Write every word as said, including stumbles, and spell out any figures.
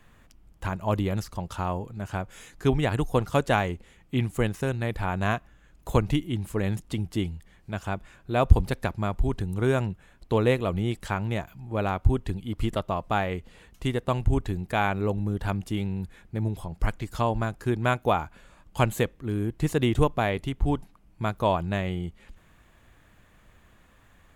ฐาน audience ของเขานะครับคือผมอยากให้ทุกคนเข้าใจ influencer ในฐานะคนที่ influence จริงๆนะครับแล้วผมจะกลับมาพูดถึงเรื่องตัวเลขเหล่านี้อีกครั้งเนี่ยเวลาพูดถึง อี พี ต่อๆไปที่จะต้องพูดถึงการลงมือทำจริงในมุมของ practical มากขึ้นมากกว่าคอนเซปต์หรือทฤษฎีทั่วไปที่พูดมาก่อนใน